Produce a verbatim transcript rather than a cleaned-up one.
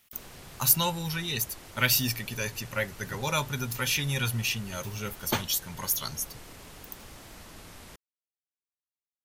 Основа уже есть – российско-китайский проект договора о предотвращении размещения оружия в космическом пространстве.